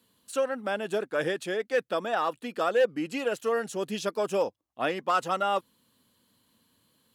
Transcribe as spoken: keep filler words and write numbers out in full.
Restaurant manager કહે છે કે તમે આવતીકાલે બીજી રેસ્ટોરન્ટ શોધી શકો છો. અહીં પાછા ન આવ.